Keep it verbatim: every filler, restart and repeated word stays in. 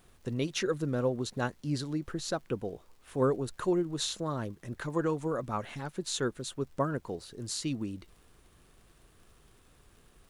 The nature of the metal was not easily perceptible, for it was coated with slime and covered over about half its surface with barnacles and seaweed.